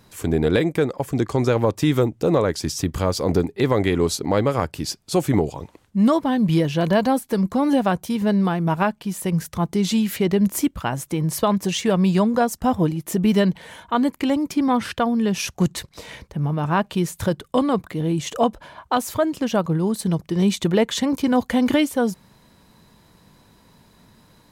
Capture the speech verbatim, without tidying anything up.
vun den Lenken a vun de Konservativen den Alexis Tsipras an den Evangelos Maimarakis. Sophie Morang. No beim Bierger, dat ass dem konservativen Maimarakis eng Strategie fir dem Tsipras den zwanzig Joer mi Jongers Paroli ze bieden, an net gelenkt ihm erstaunlech gut. Der Maimarakis tritt onopgeriecht op, as freundlicher Gelosen op den nächste Blick schenkt hier noch kein gräser